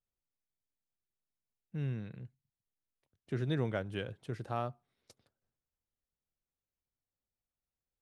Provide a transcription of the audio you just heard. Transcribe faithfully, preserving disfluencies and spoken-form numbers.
嗯，就是那种感觉，就是他，